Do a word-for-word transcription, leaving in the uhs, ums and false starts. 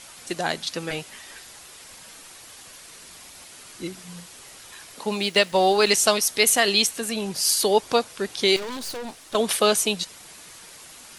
cidade também. E comida é boa, eles são especialistas em sopa, porque eu não sou tão fã assim de